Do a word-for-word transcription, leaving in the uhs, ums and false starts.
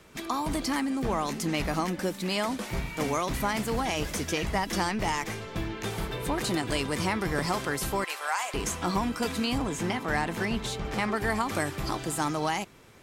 All the time in the world to make a home-cooked meal, the world finds a way to take that time back. Fortunately, with Hamburger Helper's forty varieties, a home-cooked meal is never out of reach. Hamburger Helper, help is on the way.